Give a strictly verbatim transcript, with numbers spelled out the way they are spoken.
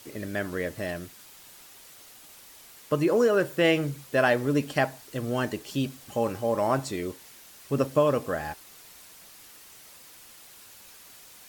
in memory of him. But the only other thing that I really kept and wanted to keep hold and hold on to was a photograph.